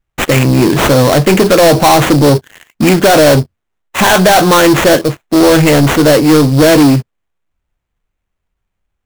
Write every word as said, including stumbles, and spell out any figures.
staying you. So I think if at all possible, you've got to have that mindset beforehand so that you're ready